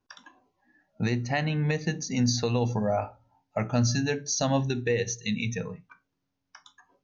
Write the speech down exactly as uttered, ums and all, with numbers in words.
The tanning methods in Solofra are considered some of the best in Italy.